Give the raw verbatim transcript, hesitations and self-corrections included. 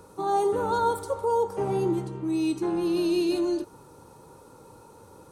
I love to proclaim it redeemed.